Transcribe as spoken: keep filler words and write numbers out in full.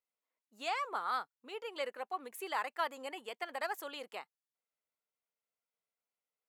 ஏம்மா மீட்டிங்ல இருக்கிறப்போ மிக்ஸில அரைக்காதீங்கன்னு எத்தனை தடவை சொல்லியிருக்கேன்?